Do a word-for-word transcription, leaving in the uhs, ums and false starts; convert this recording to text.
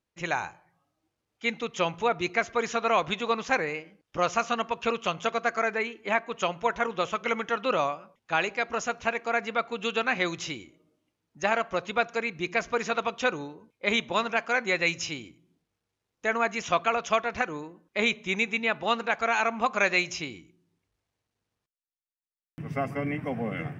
थिला किंतु चंपुआ विकास परिषदर अभियोग अनुसार प्रशासन पक्षरु चंचकता करा जाई एहाकु चंपुआ ठारू दस किलोमीटर दूर कालिका प्रसाद ठारे करा जिबाकु योजना हेउछि जार प्रतिवाद करी विकास परिषद पक्षरु एही बंद डाकरा दिया जाइछि। तेणु आज सकाळ छटा ठारू एही तीन दिनिया बंद डाकरा आरंभ करा जाइछि। प्रशासनिक अवहेला